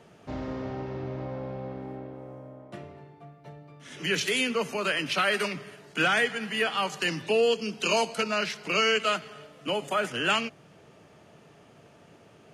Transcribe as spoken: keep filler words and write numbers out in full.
Wir stehen doch vor der Entscheidung, bleiben wir auf dem Boden trockener, spröder, notfalls lang